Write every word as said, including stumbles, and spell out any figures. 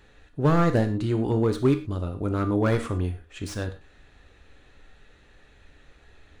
"Why, then, do you always weep, mother, when I am away from you?" she said.